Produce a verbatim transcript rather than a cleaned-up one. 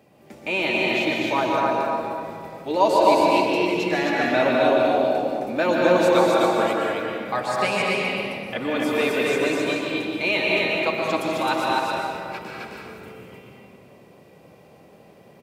And she's fly by. We'll also need an eighteen inch diameter metal bell. The metal bell stop break, our stand, everyone's favorite slinky, and a couple chunks of glass.